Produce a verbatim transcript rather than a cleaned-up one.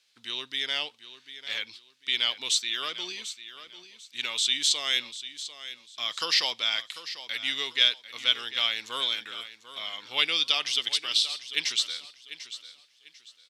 Bueller being out, Bueller being out, and being out most of the year, I believe. You know, so you sign uh, Kershaw back, and you go get a veteran guy in Verlander, um, who I know the Dodgers have expressed interest in.